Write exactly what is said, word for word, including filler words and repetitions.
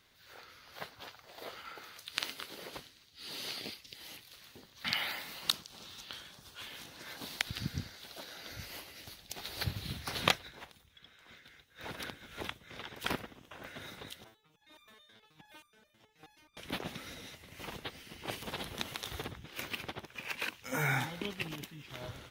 I don't think you see how